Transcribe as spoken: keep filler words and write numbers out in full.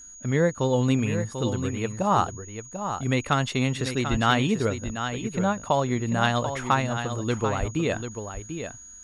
A miracle only means miracle the liberty of God. You may conscientiously may deny either of them, but you cannot call your denial a triumph of the liberal idea.